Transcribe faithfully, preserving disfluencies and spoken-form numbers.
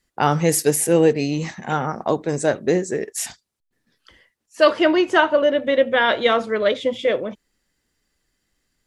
um, his facility uh, opens up visits. So can we talk a little bit about y'all's relationship when